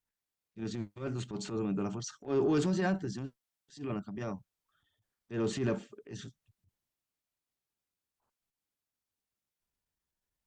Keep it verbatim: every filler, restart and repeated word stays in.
Y los cinco los pods todos aumentan la fuerza. O, o eso hacía antes, yo no sé si lo han cambiado. Pero sí, la, eso,